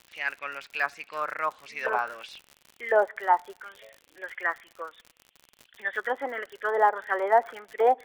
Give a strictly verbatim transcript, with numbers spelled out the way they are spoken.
Quedan con los clásicos rojos y dorados. Los clásicos, los clásicos. Nosotros en el equipo de la Rosaleda siempre